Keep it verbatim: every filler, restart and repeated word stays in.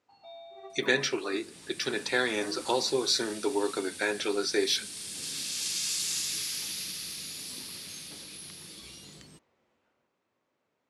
Eventually, the Trinitarians also assumed the work of evangelization.